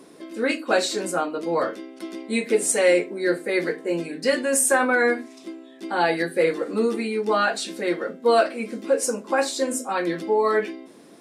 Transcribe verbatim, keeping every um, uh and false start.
Three questions on the board. You could say your favorite thing you did this summer, uh, your favorite movie you watched, your favorite book. You could put some questions on your board.